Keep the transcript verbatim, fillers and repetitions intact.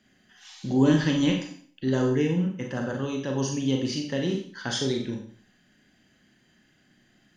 Guggenheimek laurehun eta berrogeita bost mila bisitari jaso ditu.